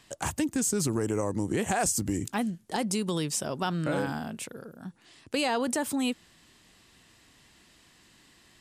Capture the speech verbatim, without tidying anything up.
I think this is a rated R movie. It has to be. I, I do believe so, but I'm right. not sure. But yeah, I would definitely...